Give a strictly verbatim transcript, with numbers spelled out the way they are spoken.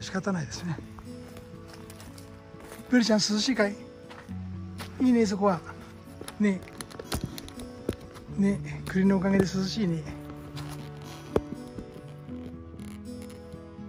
仕方ないですね。ベルちゃん涼しいかい？いいね、そこは。ねね、栗のおかげで涼しいね。